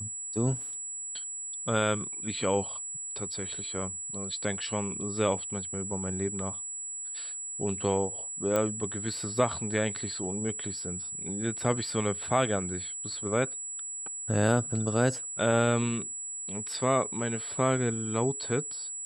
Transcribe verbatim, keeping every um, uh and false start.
Du? Ähm, ich auch, tatsächlich, ja. Also ich denke schon sehr oft manchmal über mein Leben nach. Und auch, ja, über gewisse Sachen, die eigentlich so unmöglich sind. Jetzt habe ich so eine Frage an dich. Bist du bereit? Ja, bin bereit. Ähm, und zwar, meine Frage lautet,